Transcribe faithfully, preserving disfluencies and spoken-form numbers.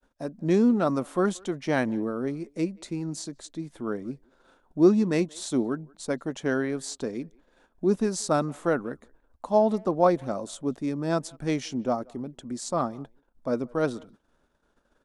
At noon on the first of January, eighteen sixty-three, William H. Seward, Secretary of State, with his son Frederick, called at the White House with the emancipation document to be signed by the President.